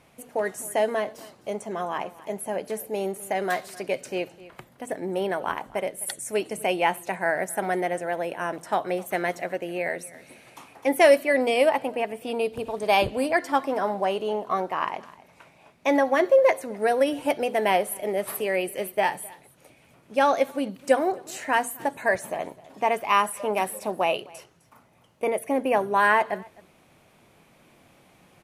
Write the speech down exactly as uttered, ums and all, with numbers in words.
He's poured so much into my life, and so it just means so much to get to. It doesn't mean a lot, but it's sweet to say yes to her, someone that has really um, taught me so much over the years. And so if you're new, I think we have a few new people today. We are talking on waiting on God. And the one thing that's really hit me the most in this series is this. Y'all, if we don't trust the person that is asking us to wait, then it's going to be a lot of